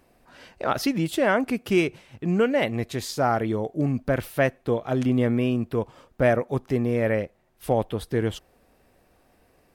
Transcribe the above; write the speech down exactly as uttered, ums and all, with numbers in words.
Ma si dice anche che non è necessario un perfetto allineamento per ottenere foto stereoscopiche.